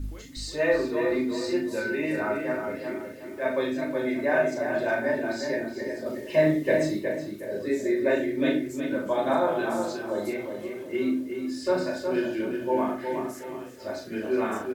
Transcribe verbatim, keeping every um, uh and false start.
Succès ou de réussite devient dans le cadre de la politique familiale, ça nous amène aussi à une question qualitative, c'est-à-dire d'évaluer le bonheur de nos citoyens. Et, et ça, ça se mesure pas en chose, ça se mesure en